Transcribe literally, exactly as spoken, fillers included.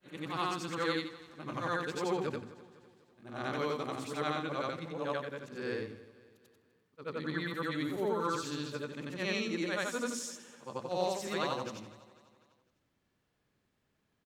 In my house is great, and my heart is full of them. And I know that I'm surrounded by people like that today. Let me read for you four verses that contain the essence of Paul's theology.